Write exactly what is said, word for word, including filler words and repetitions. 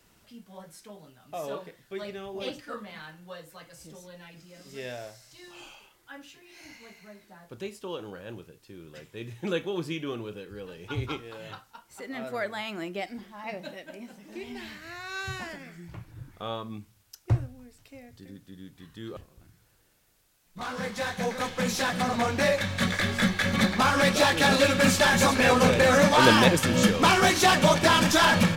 people had stolen them. Oh, so, okay. But like, you know, like, Anchorman was like a stolen idea. Yeah. Like, dude, I'm sure you didn't like write that. But they stole it and ran with it too. Like they did, like what was he doing with it really? Yeah. Sitting in Fort Langley, getting high with it, basically. Getting high. Um. You're the worst character. Do do do do do. Monterey Jack woke up in shack on a Monday. Monterey Jack had a little bit of stacks on mail, no beer and wine. On the medicine show. Monterey Jack walked down the track.